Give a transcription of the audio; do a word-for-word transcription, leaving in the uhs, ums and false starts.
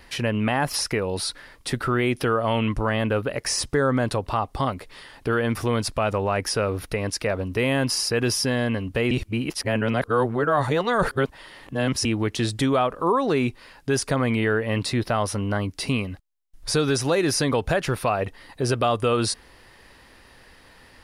and math skills to create their own brand of experimental pop punk. They're influenced by the likes of Dance Gavin Dance, Citizen, and Baby, which is due out early this coming year in two thousand nineteen. So this latest single, Petrified, is about those